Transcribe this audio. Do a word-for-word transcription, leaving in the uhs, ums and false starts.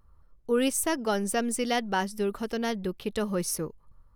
উৰিষ্যাক গঞ্জাম জিলাত বাছ দুৰ্ঘটনাত দুঃখিত হৈছো